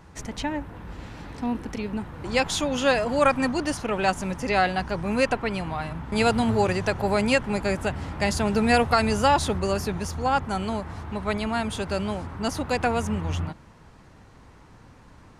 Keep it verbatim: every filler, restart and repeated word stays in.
Вистачає, кому потрібно. Якщо вже город не буде справлятися матеріально, как бы, ми це розуміємо. Ні в одному місті такого немає. Ми, звісно, двома руками за, щоб було все безплатно, але ми розуміємо, що це, ну, наскільки це можливо.